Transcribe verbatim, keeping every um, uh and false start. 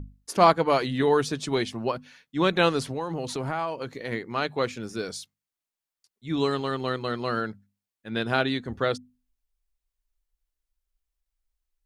let's talk about your situation. What you went down this wormhole. So how, okay, my question is this. You learn, learn, learn, learn, learn. And then how do you compress